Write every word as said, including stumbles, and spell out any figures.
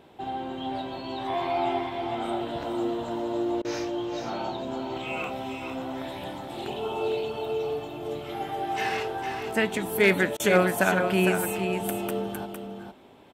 Is that your favorite show, Sakis?